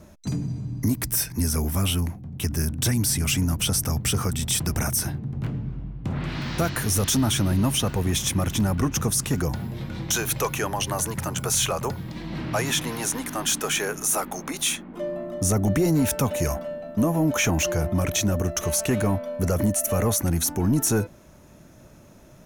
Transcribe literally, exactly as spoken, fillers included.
Nikt nie zauważył, kiedy James Yoshino przestał przychodzić do pracy. Tak zaczyna się najnowsza powieść Marcina Bruczkowskiego. Czy w Tokio można zniknąć bez śladu? A jeśli nie zniknąć, to się zagubić? Zagubieni w Tokio. Nową książkę Marcina Bruczkowskiego, wydawnictwa Rossner i Wspólnicy,